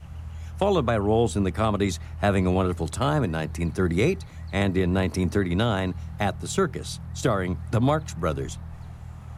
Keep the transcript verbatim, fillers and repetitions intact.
followed by roles in the comedies Having a Wonderful Time in nineteen thirty-eight and in nineteen thirty-nine At the Circus, starring the Marx Brothers.